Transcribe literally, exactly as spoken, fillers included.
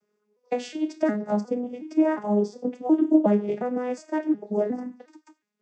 Er schied dann aus dem Militär aus und wurde Oberjägermeister in Kurland.